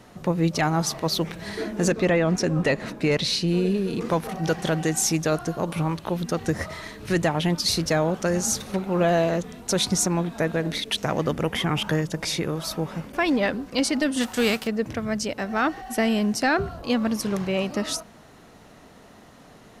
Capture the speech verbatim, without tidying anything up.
Powiedziana w sposób zapierający dech w piersi i powrót do tradycji, do tych obrządków, do tych wydarzeń, co się działo, to jest w ogóle coś niesamowitego, jakby się czytało dobrą książkę, tak się słucha. Fajnie. Ja się dobrze czuję, kiedy prowadzi Ewa zajęcia. Ja bardzo lubię jej też